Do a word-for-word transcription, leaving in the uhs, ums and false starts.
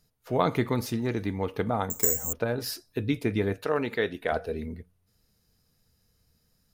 Fu anche consigliere di molte banche, hotels e ditte di elettronica e di catering.